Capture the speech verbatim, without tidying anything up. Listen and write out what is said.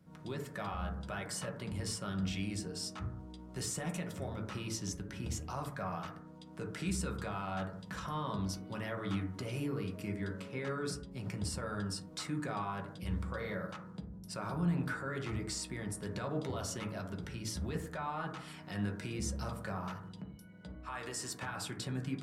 with God by accepting his son Jesus. The second form of peace is the peace of God. The peace of God comes whenever you daily give your cares and concerns to God in prayer. So I want to encourage you to experience the double blessing of the peace with God and the peace of God. Hi, this is Pastor Timothy